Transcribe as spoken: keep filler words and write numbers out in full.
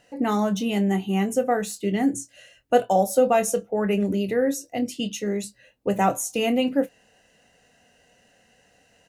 Technology in the hands of our students, but also by supporting leaders and teachers with outstanding